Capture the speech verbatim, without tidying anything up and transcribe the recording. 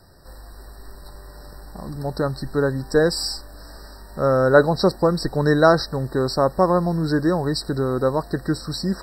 Augmenter un petit peu la vitesse. Euh, la grande chose, le problème, c'est qu'on est lâche, donc euh, ça va pas vraiment nous aider. On risque d'avoir quelques soucis.